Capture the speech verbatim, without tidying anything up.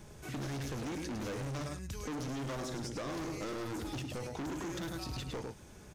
Ich bin eigentlich verliebt in Reichenbach. Irgendwie war es ganz klar, äh, ich brauche Kundenkontakt, ich brauche